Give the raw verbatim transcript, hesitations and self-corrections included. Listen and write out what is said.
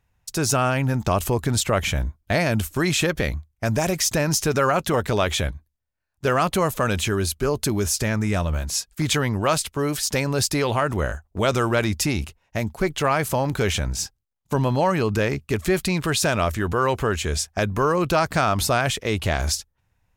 design and thoughtful construction, and free shipping, and that extends to their outdoor collection. Their outdoor furniture is built to withstand the elements, featuring rust-proof stainless steel hardware, weather-ready teak, and quick-dry foam cushions. For Memorial Day, get fifteen percent off your Burrow purchase at burrow dot com slash acast.